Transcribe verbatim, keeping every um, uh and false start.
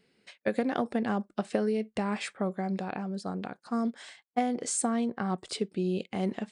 You're going to open up affiliate dash program dot amazon dot com and sign up to be an